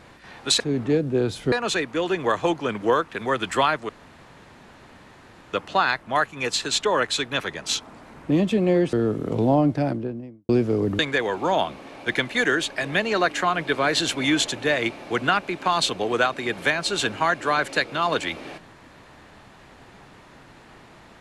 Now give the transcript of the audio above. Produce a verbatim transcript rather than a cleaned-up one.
Who did this for San Jose building where Hoagland worked and where the drive was. The plaque marking its historic significance. The engineers for a long time didn't even believe it would. They were wrong. The computers and many electronic devices we use today would not be possible without the advances in hard drive technology